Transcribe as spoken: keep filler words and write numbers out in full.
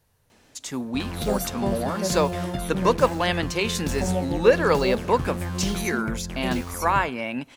to weep or to mourn. So the book of Lamentations is literally a book of tears and crying.